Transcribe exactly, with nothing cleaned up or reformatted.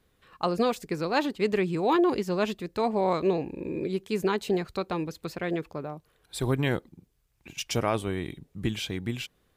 Але, знову ж таки, залежить від регіону і залежить від того, ну, які значення хто там безпосередньо вкладав. Сьогодні щоразу і більше і більше